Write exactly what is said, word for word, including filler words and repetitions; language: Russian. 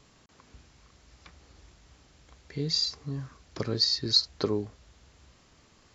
песня про сестру